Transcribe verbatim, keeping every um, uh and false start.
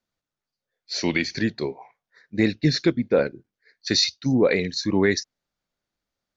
Su distrito, del que es capital, se sitúa en el suroeste.